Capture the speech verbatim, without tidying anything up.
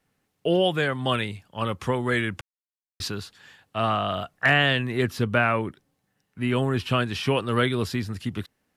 all their money on a prorated basis, uh, and it's about the owners trying to shorten the regular season to keep it